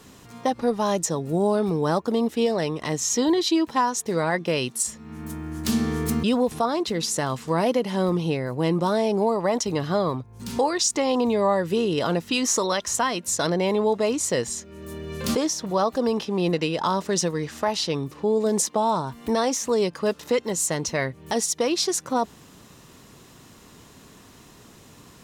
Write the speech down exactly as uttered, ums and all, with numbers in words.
that provides a warm, welcoming feeling as soon as you pass through our gates. You will find yourself right at home here when buying or renting a home, or staying in your R V on a few select sites on an annual basis. This welcoming community offers a refreshing pool and spa, nicely equipped fitness center, a spacious club